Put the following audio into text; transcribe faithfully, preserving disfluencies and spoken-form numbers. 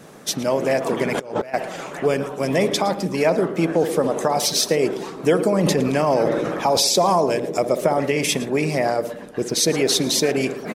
know that they're going to go back. When when they talk to the other people from across the state, they're going to know how solid of a foundation we have with the city of Sioux City